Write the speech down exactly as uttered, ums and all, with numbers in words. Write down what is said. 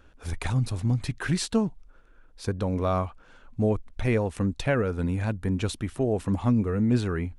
"The Count of Monte Cristo?" said Danglars, more pale from terror than he had been just before from hunger and misery.